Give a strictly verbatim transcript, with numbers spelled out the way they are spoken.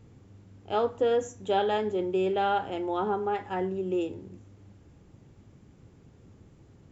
Altez Jalan Jendela and Mohamed Ali Lane